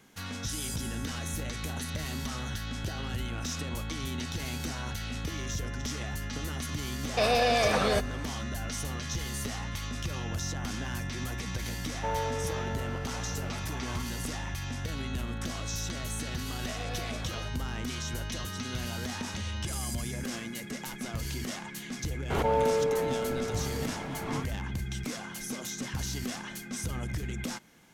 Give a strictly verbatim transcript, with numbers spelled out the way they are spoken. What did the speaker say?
刺激のない生活円満、たまにはしてもいいね喧嘩、いい食事こなす人間、そんなもんだろその人生、今日はしゃあなく負けたかけ、それでも明日は来るんだぜ、海の向こう視線まで、結局毎日は時の流れ、今日も夜に寝て朝起きる、自分を生きてるんだと知る、見る聞くそして走る、その繰り返し